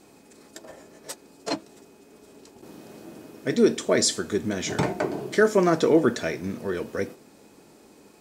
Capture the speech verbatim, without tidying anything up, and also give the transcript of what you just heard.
I do it twice for good measure. Careful not to over-tighten or you'll break